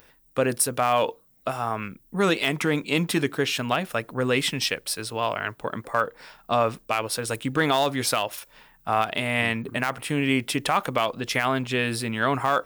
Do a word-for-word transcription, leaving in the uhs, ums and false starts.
but it's about um, really entering into the Christian life. Like relationships as well are an important part of Bible studies. Like you bring all of yourself uh, and an opportunity to talk about the challenges in your own heart